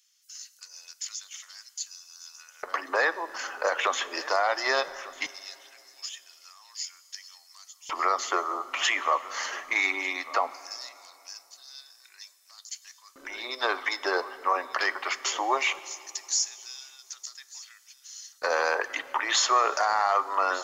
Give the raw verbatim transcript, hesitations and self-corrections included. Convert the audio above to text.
Primeiro, a questão sanitária e os cidadãos tenham o máximo de segurança possível. E então, e na vida, no emprego das pessoas, tem que ser tratado em conjunto. Uh, e por isso há uma